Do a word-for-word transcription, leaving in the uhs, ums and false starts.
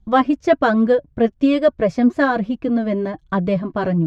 വഹിച്ച പങ്ക് പ്രത്യേക പ്രശംസ അർഹിക്കുന്നുവെന്ന് അദ്ദേഹം പറഞ്ഞു.